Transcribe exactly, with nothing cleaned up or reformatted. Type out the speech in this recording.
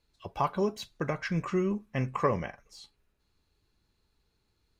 Apocalypse production crew and Chromance.